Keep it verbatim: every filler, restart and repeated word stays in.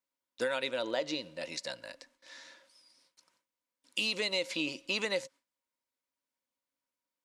They're not even alleging that he's done that. Even if he, even if